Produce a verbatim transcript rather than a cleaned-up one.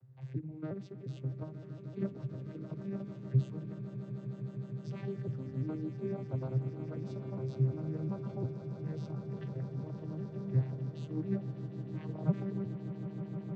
Surya